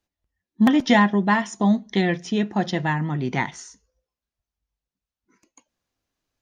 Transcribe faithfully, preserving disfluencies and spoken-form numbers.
مال جر و بحث با اون قرتی پاچه ور مالیده است.